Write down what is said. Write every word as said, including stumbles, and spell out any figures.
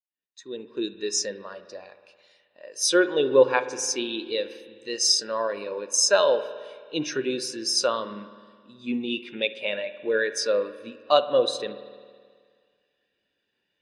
to include this in my deck. Uh, certainly we'll have to see if this scenario itself introduces some unique mechanic where it's of the utmost importance